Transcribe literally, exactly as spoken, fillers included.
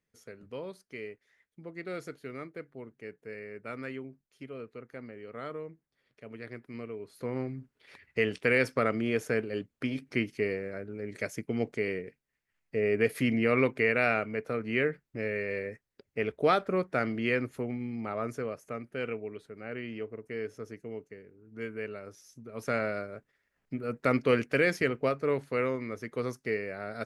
el dos, que es un poquito decepcionante porque te dan ahí un giro de tuerca medio raro, que a mucha gente no le gustó. El tres para mí es el, el peak y que el, el que así como que eh, definió lo que era Metal Gear. Eh, el cuatro también fue un avance bastante revolucionario y yo creo que es así como que desde las, o sea, tanto el tres y el cuatro fueron así cosas que a-